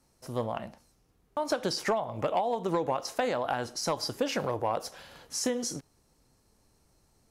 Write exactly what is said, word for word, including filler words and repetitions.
of the line. The concept is strong, but all of the robots fail as self-sufficient robots since